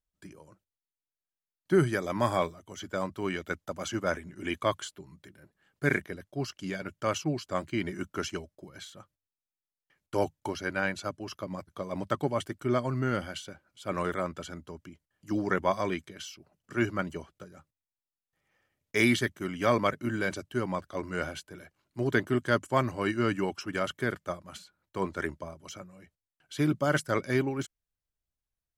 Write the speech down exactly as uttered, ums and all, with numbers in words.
valtioon. Tyhjällä mahallako sitä on tuijotettava syvärin yli kaksituntinen. Perkele kuski jäänyt taas suustaan kiinni ykkösjoukkueessa. Tokko se näin sapuskamatkalla, mutta kovasti kyllä on myöhässä, sanoi Rantasen Topi, juureva alikessu, ryhmänjohtaja. Ei se kyllä Jalmar yleensä työmatkalla myöhästele. Muuten kyllä käy vanhoi yöjuoksujaas kertaamassa, Tonterin Paavo sanoi. Sil pärstäl ei luulisi